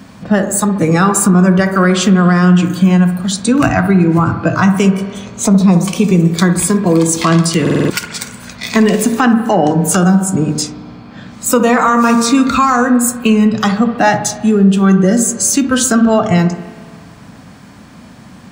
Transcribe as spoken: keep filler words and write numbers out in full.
put something else, some other decoration around, you can. Of course, do whatever you want, but I think sometimes keeping the card simple is fun too. And it's a fun fold, so that's neat. So there are my two cards, and I hope that you enjoyed this. Super simple and